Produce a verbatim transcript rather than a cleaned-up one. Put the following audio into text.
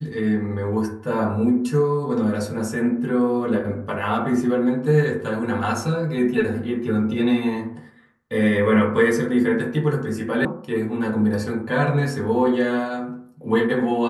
Eh, me gusta mucho, bueno, de la zona centro, la empanada principalmente. Esta es una masa que tiene, que contiene, eh, bueno, puede ser de diferentes tipos, los principales, que es una combinación carne, cebolla, huevo.